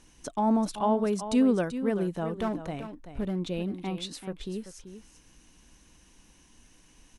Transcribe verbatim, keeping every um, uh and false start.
almost always do lurk, really, though, don't they? Put in Jane, anxious for peace.